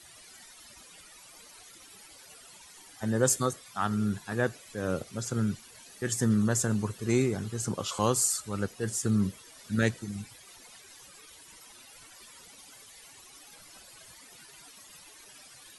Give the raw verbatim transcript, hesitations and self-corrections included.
يعني رسم مثلاً عن حاجات آه، مثلا ترسم مثلا بورتريه، يعني ترسم اشخاص ولا بترسم اماكن؟